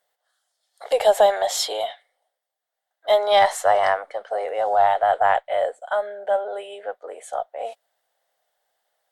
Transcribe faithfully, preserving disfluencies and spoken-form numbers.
because I miss you. And yes, I am completely aware that that is unbelievably soppy.